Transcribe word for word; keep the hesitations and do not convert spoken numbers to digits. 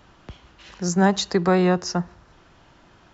значит и боятся